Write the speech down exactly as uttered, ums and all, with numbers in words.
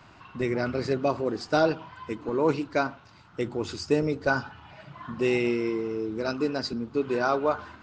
de gran reserva forestal, ecológica, ecosistémica, de grandes nacimientos de agua